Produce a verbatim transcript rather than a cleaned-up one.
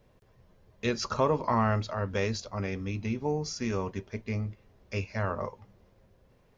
Its coat of arms are based on a medieval seal depicting a harrow.